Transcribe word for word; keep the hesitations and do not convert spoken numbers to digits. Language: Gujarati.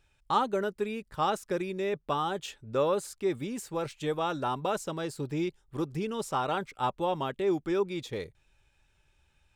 આ ગણતરી ખાસ કરીને પાંચ, દસ કે વીસ વર્ષ જેવા લાંબા સમય સુધી વૃદ્ધિનો સારાંશ આપવા માટે ઉપયોગી છે.